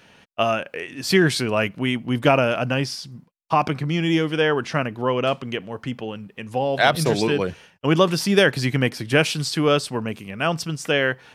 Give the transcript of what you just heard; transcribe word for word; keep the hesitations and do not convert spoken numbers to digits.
uh, seriously, like we we've got a, a nice popping community over there. We're trying to grow it up and get more people in, involved. Absolutely. And, and we'd love to see there because you can make suggestions to us. We're making announcements there.